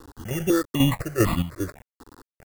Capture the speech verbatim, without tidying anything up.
neither of these conditions is